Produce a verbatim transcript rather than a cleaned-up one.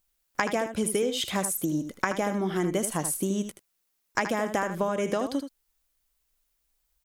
اگر پزشک هستید، اگر مهندس هستید، اگر در واردات و